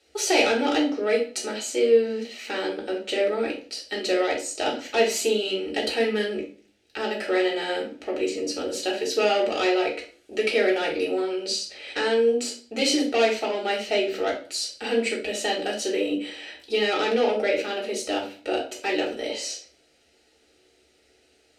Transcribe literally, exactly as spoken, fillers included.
I'll say I'm not a great, massive fan of Joe Wright and Joe Wright's stuff. I've seen Atonement, Anna Karenina, probably seen some other stuff as well, but I like the Keira Knightley ones. And this is by far my favourite, one hundred percent utterly. You know, I'm not a great fan of his stuff, but I love this.